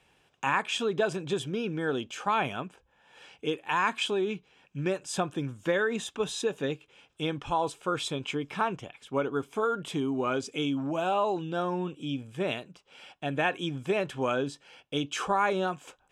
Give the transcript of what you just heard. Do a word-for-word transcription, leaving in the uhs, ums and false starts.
actually doesn't just mean merely triumph. It actually meant something very specific in Paul's first century context. What it referred to was a well-known event, and that event was a triumph